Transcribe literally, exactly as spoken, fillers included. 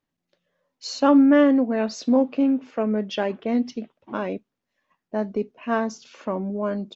Some men were smoking from a gigantic pipe that they passed from one to